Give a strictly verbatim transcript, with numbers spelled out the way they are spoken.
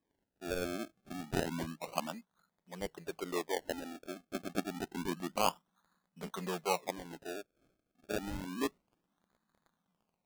doomam xaman mu nekk dëkkandoo boo xam ne ko bu bëgg dëkkandoo bu baax dëkkandoo boo xam ne ko benn lépp